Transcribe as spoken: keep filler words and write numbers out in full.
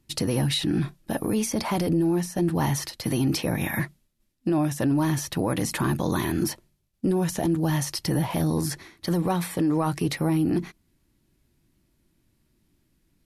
to the ocean, but Reese had headed north and west to the interior. North and west toward his tribal lands. North and west to the hills, to the rough and rocky terrain.